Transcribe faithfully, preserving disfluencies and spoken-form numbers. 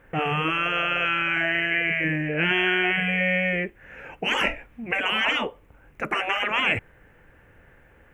เอ้ยเอ้ยโอ้ยไม่รอแล้วจะแต่งงานไว้